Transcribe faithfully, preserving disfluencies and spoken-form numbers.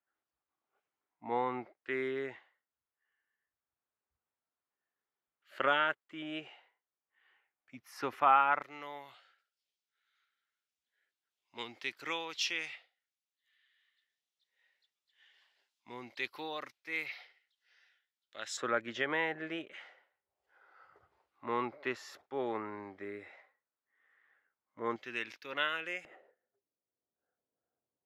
Monte Frati, Pizzofarno, Monte Croce, Monte Corte, Passo Laghi Gemelli, Monte Sponde, Monte del Tonale,